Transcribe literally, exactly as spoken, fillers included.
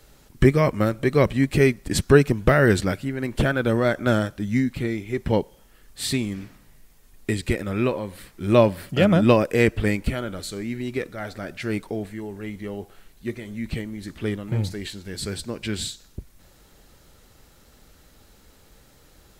Big up, man. Big up. U K, it's breaking barriers. Like, even in Canada right now, the U K hip-hop scene is getting a lot of love yeah, and man. a lot of airplay in Canada. So even you get guys like Drake, O V O, Radio, you're getting U K music played on mm. them stations there. So it's not just